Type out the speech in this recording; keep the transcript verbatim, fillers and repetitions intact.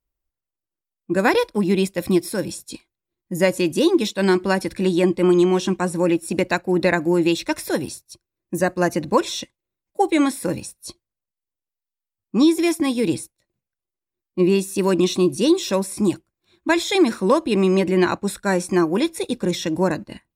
Говорят, у юристов нет совести. За те деньги, что нам платят клиенты, мы не можем позволить себе такую дорогую вещь, как совесть. Заплатят больше? Купим и совесть. Неизвестный юрист. Весь сегодняшний день шел снег, большими хлопьями медленно опускаясь на улицы и крыши города.